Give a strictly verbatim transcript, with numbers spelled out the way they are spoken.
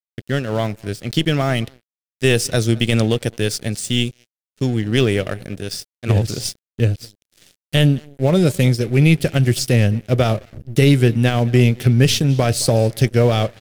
Like, you're in the wrong for this. And keep in mind this as we begin to look at this and see who we really are in this and yes. all of this. Yes. And one of the things that we need to understand about David now being commissioned by Saul to go out